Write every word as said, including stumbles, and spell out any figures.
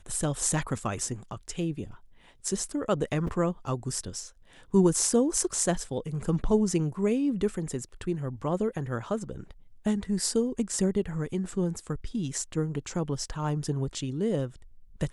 the self-sacrificing Octavia, sister of the Emperor Augustus, who was so successful in composing grave differences between her brother and her husband, and who so exerted her influence for peace during the troublous times in which she lived, that